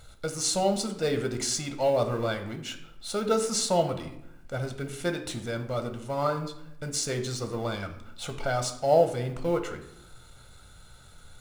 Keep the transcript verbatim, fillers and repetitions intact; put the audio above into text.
As the Psalms of David exceed all other language, so does the psalmody that has been fitted to them by the divines and sages of the Lamb surpass all vain poetry.